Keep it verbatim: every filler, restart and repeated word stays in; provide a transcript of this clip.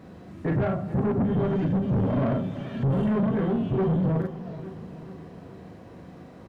এটা পুরোপুরিভাবে সত্য নয়, ধর্মীয়ভাবেও পুরোপুরিভাবে